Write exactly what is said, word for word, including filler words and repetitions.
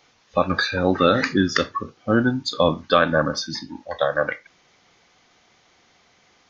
Van Gelder is a proponent of dynamicism or dynamic.